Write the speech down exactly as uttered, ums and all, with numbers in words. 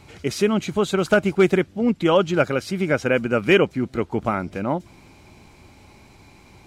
E se non ci fossero stati quei tre punti, oggi la classifica sarebbe davvero più preoccupante, no?